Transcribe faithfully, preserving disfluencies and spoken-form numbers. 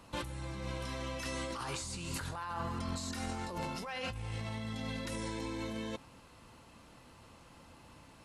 I see clouds of gray.